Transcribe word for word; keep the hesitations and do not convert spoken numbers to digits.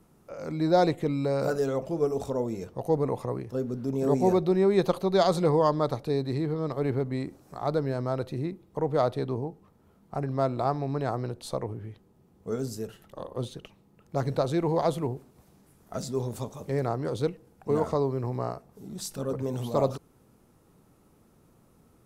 لذلك هذه العقوبة الأخروية. العقوبة الأخروية. طيب الدنيوية. العقوبة الدنيوية تقتضي عزله عما تحت يده، فمن عرف بعدم أمانته رفعت يده عن المال العام ومنع من التصرف فيه. وعزر. عزر، لكن تعزيره عزله. عزله فقط. اي نعم، يعزل ويؤخذ نعم. منه ما يسترد منه. يسترد